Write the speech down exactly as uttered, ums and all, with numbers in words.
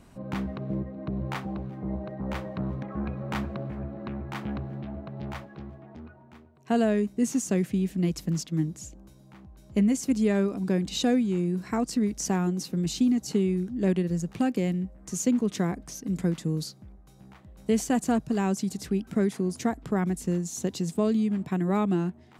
Hello, this is Sophie from Native Instruments. In this video, I'm going to show you how to route sounds from Maschine two loaded as a plugin to single tracks in Pro Tools. This setup allows you to tweak Pro Tools track parameters such as volume and panorama